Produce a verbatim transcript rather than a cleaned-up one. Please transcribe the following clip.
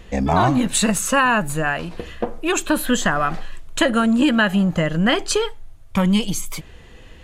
Nie ma? No nie przesadzaj. Już to słyszałam. Czego nie ma w internecie, to nie istnieje.